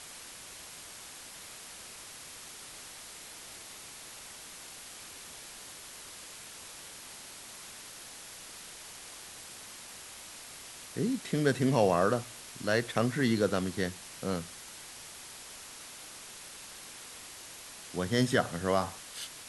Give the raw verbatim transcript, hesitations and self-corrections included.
哎，听着挺好玩的，来尝试一个，咱们先，嗯，我先想是吧？